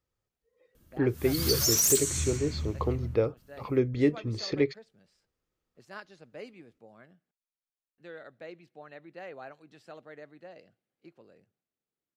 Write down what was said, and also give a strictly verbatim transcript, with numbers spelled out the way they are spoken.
Le pays avait sélectionné son candidat par le biais d'une sélection. It's not just a baby was born. There are babies born every day. Why don't we just celebrate every day equally?